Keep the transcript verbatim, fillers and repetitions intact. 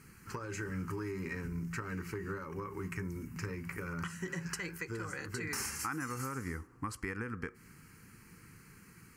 pleasure and glee in trying to figure out what we can take. Uh, take Victoria this, to. I never heard of you. Must be a little bit.